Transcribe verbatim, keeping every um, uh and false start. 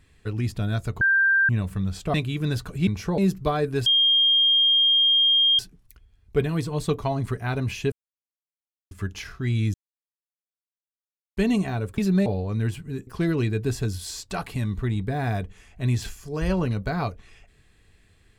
or at least unethical, you know, from the start. I think even this, he's controlled by this, but now he's also calling for Adam Schiff for trees. Spinning out of, he's a male, and there's clearly that this has stuck him pretty bad, and he's flailing about.